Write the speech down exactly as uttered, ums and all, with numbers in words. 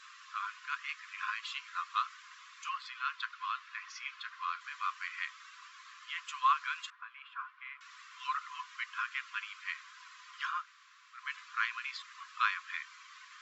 खान का एक रिहायशी इलाका जो जिला चकवाल तहसील चकवाल में वाक़ है। ये चुआगंज अली शाह के और ढोक पिट्ठा के करीब है। यहाँ गवर्नमेंट प्राइमरी स्कूल कायम है।